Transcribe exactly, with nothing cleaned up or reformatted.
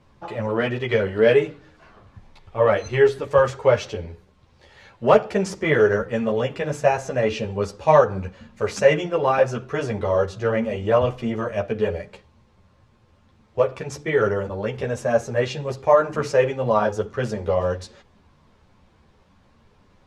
And we're ready to go. You ready? All right, here's the first question. What conspirator in the Lincoln assassination was pardoned for saving the lives of prison guards during a yellow fever epidemic? What conspirator in the Lincoln assassination was pardoned for saving the lives of prison guards